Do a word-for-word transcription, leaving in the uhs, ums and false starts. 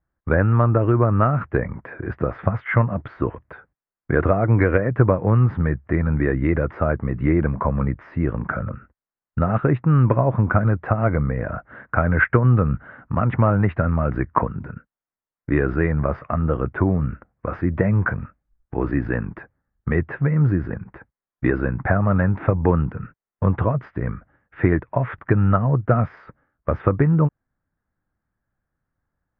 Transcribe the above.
Wenn man darüber nachdenkt, ist das fast schon absurd. Wir tragen Geräte bei uns, mit denen wir jederzeit mit jedem kommunizieren können. Nachrichten brauchen keine Tage mehr, keine Stunden, manchmal nicht einmal Sekunden. Wir sehen, was andere tun, was sie denken, wo sie sind, mit wem sie sind. Wir sind permanent verbunden. Und trotzdem fehlt oft genau das, was Verbindung